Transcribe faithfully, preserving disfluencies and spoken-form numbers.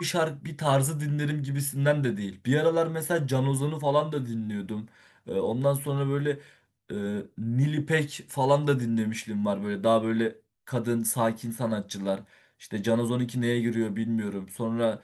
bir şarkı bir tarzı dinlerim gibisinden de değil. Bir aralar mesela Can Ozan'ı falan da dinliyordum. Ee, ondan sonra böyle e, Nilipek falan da dinlemişliğim var. Böyle daha böyle kadın sakin sanatçılar. İşte Can Ozan iki neye giriyor bilmiyorum. Sonra